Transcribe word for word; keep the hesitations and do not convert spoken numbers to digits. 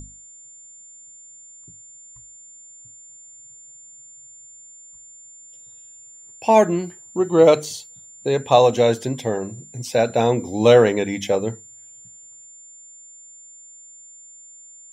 Pardon, regrets. They apologized in turn and sat down glaring at each other.